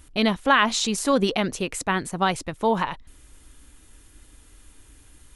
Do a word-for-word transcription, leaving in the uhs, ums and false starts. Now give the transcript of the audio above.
In a flash, she saw the empty expanse of ice before her.